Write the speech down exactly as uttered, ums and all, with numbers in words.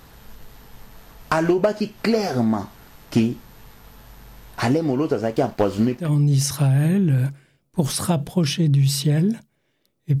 alobaki clairement que Alain Moloto azalaki empoisonné en Israël pour se rapprocher du ciel et